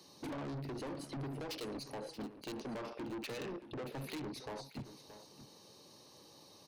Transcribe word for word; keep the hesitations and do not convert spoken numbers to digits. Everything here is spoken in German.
Ehemalige sonstige Vorstellungskosten sind zum Beispiel Hotel- oder Verpflegungskosten.